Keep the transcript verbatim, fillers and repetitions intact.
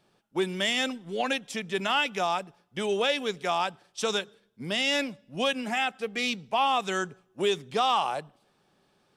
when man wanted to deny God, do away with God, so that man wouldn't have to be bothered with God,